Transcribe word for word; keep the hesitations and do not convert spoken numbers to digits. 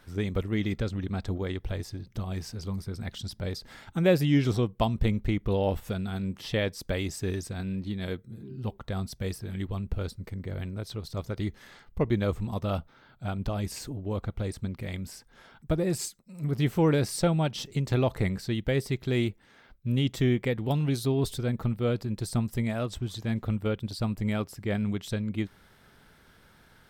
theme, but really it doesn't really matter where you place it, dice, as long as there's an action space. And there's the usual sort of bumping people off and, and shared spaces and, you know, lockdown space that only one person can go in, that sort of stuff that you probably know from other um, dice or worker placement games. But there's, with Euphoria, there's so much interlocking. So you basically need to get one resource to then convert into something else, which you then convert into something else again, which then gives